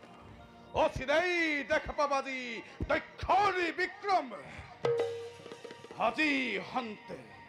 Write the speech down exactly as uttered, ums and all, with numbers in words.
অচিরেই দেখা পাবাদি দক্ষিণী বিক্রম হাজি হন্তে।